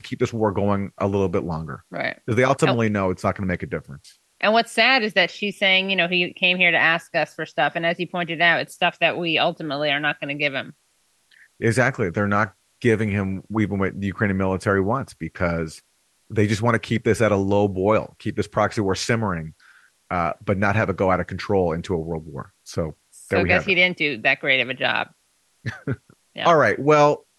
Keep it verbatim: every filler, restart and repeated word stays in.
keep this war going a little bit longer. Right. Because they ultimately know it's not going to make a difference. And what's sad is that she's saying, you know, he came here to ask us for stuff. And as you pointed out, it's stuff that we ultimately are not going to give him. Exactly. They're not giving him even what the Ukrainian military wants, because they just want to keep this at a low boil, keep this proxy war simmering, uh, but not have it go out of control into a world war. So, so I guess he didn't do that great of a job. Yeah. All right. Well,